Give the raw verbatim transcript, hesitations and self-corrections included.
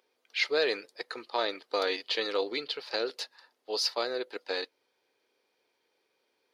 Schwerin, accompanied by General Winterfeldt, was finally prepared.